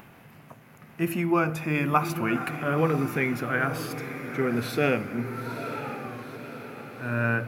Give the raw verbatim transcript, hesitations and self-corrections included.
If you weren't here last week, uh, one of the things that I asked during the sermon uh,